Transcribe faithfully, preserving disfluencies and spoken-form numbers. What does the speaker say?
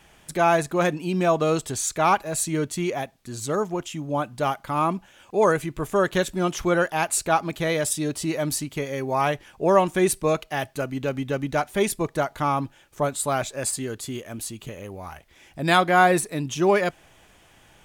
Guys, go ahead and email those to Scott, S C O T, at deserve what you want dot com. Or if you prefer, catch me on Twitter at Scott McKay, S C O T M C K A Y, or on Facebook at www.facebook.com front slash S C O T M C K A Y. And now, guys, enjoy episode